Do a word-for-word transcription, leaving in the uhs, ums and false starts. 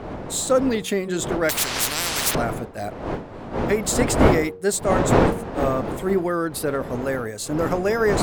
suddenly changes direction. Laugh at that. Page sixty-eight, this starts with uh, three words that are hilarious. And they're hilarious